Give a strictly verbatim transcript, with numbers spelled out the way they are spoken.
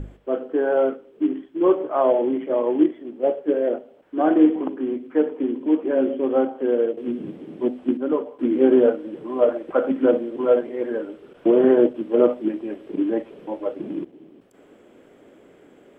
But uh, it's not our wish. Our wish is that uh, money could be kept in good hands so that uh, we would develop the areas, rural, particularly rural areas, where development has been lacking over the years.